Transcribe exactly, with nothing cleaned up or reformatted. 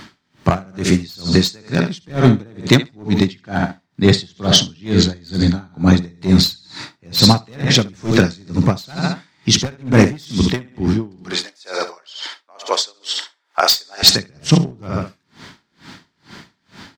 para a definição desse decreto. Espero, em breve tempo, vou me dedicar nesses próximos dias a examinar com mais detença essa matéria, que já me foi trazida no passado. Espero que em brevíssimo tempo, viu, presidente César Borges, nós possamos assinar esse decreto. Só vou dar